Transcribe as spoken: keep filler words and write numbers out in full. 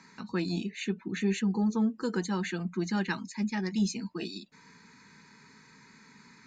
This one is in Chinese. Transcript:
会议是普世圣公宗各个教省主教长参加的例行会议。